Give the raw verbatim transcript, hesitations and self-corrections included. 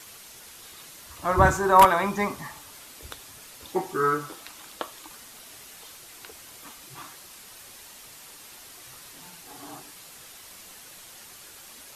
Har du bare siddet og overlavet ingenting? Okay.